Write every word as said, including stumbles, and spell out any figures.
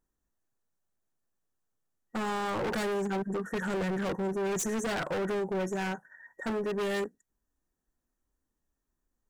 啊，我感觉咱们都非常难找工作，尤其是在欧洲国家，他们这边